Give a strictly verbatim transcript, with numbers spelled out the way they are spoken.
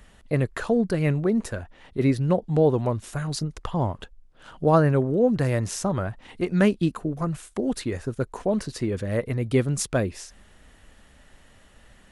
In a cold day in winter, it is not more than one thousandth part, while in a warm day in summer, it may equal one fortieth of the quantity of air in a given space.